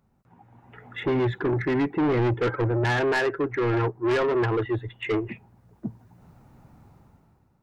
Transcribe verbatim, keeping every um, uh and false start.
She is contributing editor of the mathematical journal Real Analysis Exchange.